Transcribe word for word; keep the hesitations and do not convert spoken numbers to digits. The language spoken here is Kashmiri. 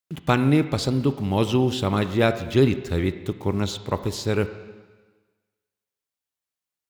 پننہِ پسندُک موضوع سماجیات جٲری تھٲوِتھ تہٕ کوٚرنس پروفیسر